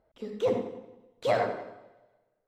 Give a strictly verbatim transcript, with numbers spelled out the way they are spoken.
キュキュキュ